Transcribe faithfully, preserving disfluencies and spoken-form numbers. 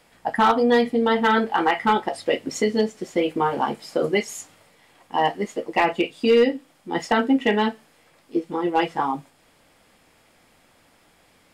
a carving knife in my hand, and I can't cut straight with scissors to save my life. So this, uh, this little gadget here, my stamping trimmer, is my right arm.